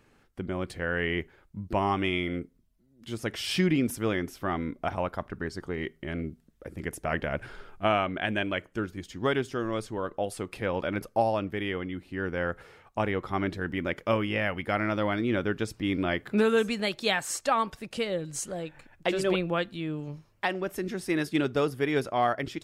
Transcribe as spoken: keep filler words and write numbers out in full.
the military bombing, just like shooting civilians from a helicopter, basically, in, I think it's Baghdad. Um, and then like there's these two Reuters journalists who are also killed, and it's all on video, and you hear their audio commentary being like, oh yeah, we got another one. And, you know, they're just being like... No, they're being like, yeah, stomp the kids. Like, just you know, being what you... And what's interesting is, you know, those videos are... And she